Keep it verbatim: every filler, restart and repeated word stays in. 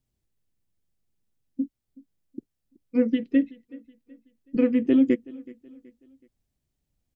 Repite, repite lo que...